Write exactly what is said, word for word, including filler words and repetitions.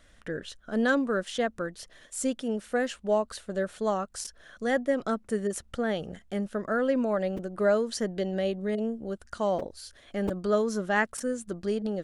A number of shepherds, seeking fresh walks for their flocks, led them up to this plain, and from early morning the groves had been made ring with calls, and the blows of axes, the bleating of